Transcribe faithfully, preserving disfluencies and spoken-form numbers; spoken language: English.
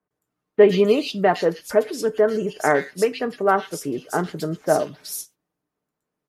The unique methods present within these arts make them philosophies unto themselves.